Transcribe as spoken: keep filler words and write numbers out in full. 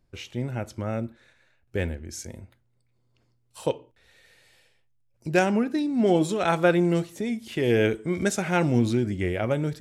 داشتین حتما بنویسین. خب در مورد این موضوع اولین نکته‌ای که مثل هر موضوع دیگه اولین نکته